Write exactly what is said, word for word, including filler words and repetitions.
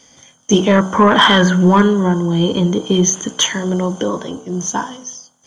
The airport has one runway and is the terminal building in size.